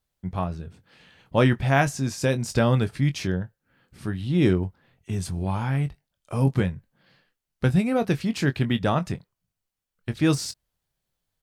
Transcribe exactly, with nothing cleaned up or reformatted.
positive. While your past is set in stone, the future for you is wide open. But thinking about the future can be daunting. It feels